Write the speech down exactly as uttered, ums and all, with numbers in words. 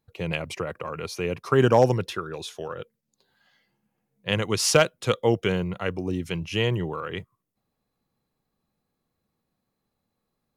abstract artist. They had created all the materials for it. And it was set to open, I believe, in January.